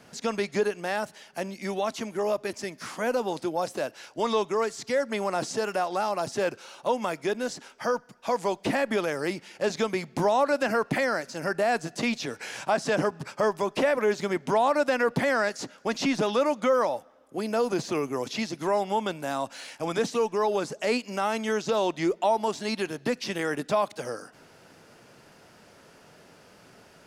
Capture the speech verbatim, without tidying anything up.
is going to be good at math, and you watch him grow up. It's incredible to watch that. One little girl, it scared me when I said it out loud. I said, oh my goodness, her, her vocabulary is going to be broader than her parents, and her dad's a teacher. I said her, her vocabulary is going to be broader than her parents when she's a little girl. We know this little girl. She's a grown woman now, and when this little girl was eight, nine years old, you almost needed a dictionary to talk to her.